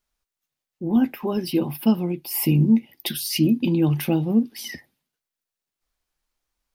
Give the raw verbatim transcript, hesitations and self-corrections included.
What was your favorite thing to see in your travels?